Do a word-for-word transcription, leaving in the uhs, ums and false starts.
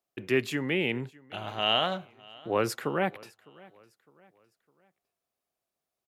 Did you mean Uh-huh. was correct.